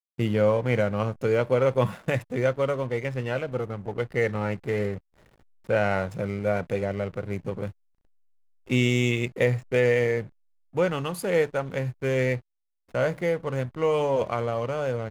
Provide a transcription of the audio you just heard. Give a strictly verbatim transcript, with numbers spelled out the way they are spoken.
Y yo, mira, no estoy de acuerdo con, estoy de acuerdo con que hay que enseñarle, pero tampoco es que no hay que, o sea, hacerle a pegarle al perrito, pues. Y este, bueno, no sé, tam- este, sabes que, por ejemplo, a la hora de